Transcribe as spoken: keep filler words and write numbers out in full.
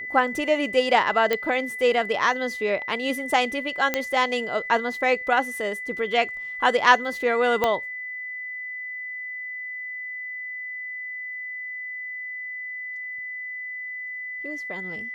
quantitative data about the current state of the atmosphere and using scientific understanding of atmospheric processes to project how the atmosphere will evolve. He was friendly.